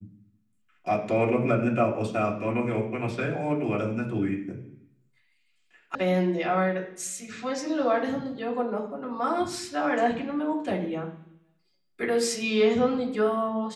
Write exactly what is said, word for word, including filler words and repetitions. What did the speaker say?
A todos los planetas, o sea, a todos los que vos conocés o lugares donde estuviste. Depende. A ver, si fuesen lugares donde yo conozco nomás, la verdad es que no me gustaría. Pero si es donde yo